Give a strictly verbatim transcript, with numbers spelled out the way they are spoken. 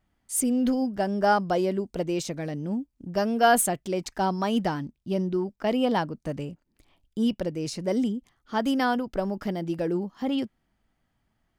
ಸಿಂಧೂ-ಗಂಗಾ ಬಯಲು ಪ್ರದೇಶಗಳನ್ನು ಗಂಗಾ-ಸಟ್ಲೆಜ್ ಕಾ ಮೈದಾನ್ ಎಂದು ಕರೆಯಲಾಗುತ್ತದೆ, ಈ ಪ್ರದೇಶದಲ್ಲಿ ಹದಿನಾರು ಪ್ರಮುಖ ನದಿಗಳು ಹರಿಯುತ್ತವೆ.